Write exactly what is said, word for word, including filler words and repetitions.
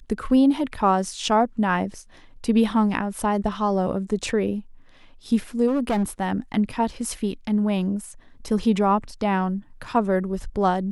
The queen had caused sharp knives to be hung outside the hollow of the tree. He flew against them and cut his feet and wings till he dropped down, covered with blood.